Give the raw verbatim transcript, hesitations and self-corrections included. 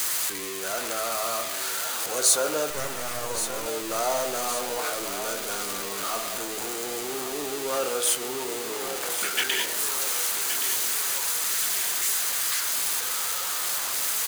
وسندنا ومولانا محمدا عبده ورسوله